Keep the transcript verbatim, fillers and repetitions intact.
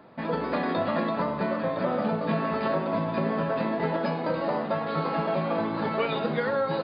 Well, the girl